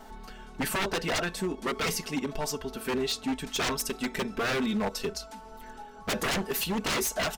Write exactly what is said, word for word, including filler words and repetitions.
We thought that the other two were basically impossible to finish due to jumps that you can barely not hit. But then, a few days after